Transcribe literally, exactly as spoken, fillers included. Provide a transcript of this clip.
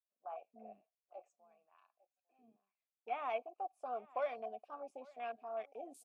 like mm. exploring that. Exploring that. Yeah, I think that's so important. And the conversation around power is